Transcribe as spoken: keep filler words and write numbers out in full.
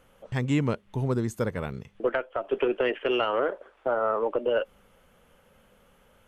හැඟීම කොහොමද විස්තර කරන්නේ? ගොඩක් සතුටුයි තමයි ඉස්සෙල්ලාම. මොකද